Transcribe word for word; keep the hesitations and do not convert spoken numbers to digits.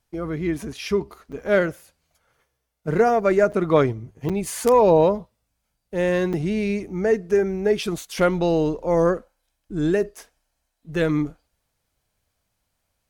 over here says shook the earth. Ra vayater goyim, and he saw and he made the nations tremble or let them